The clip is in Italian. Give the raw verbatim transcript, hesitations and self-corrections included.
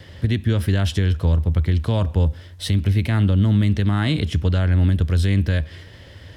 per di più affidarsi al corpo, perché il corpo, semplificando, non mente mai e ci può dare nel momento presente